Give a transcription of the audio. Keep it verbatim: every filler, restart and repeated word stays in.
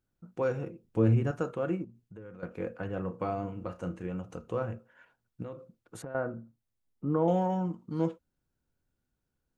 Puedes, puedes ir a tatuar y de verdad que allá lo pagan bastante bien los tatuajes. No, o sea, no, no